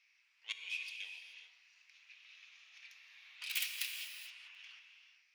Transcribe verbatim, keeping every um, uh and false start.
в одну систему.